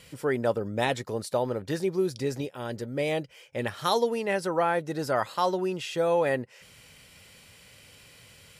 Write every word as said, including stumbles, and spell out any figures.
for another magical installment of Disney Blues Disney On Demand, and Halloween has arrived. It is our Halloween show, and